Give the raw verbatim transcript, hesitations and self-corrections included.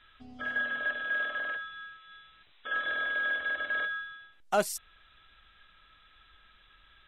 As